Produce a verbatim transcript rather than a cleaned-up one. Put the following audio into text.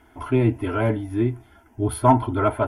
L'entrée a été réalisée au centre de la façade.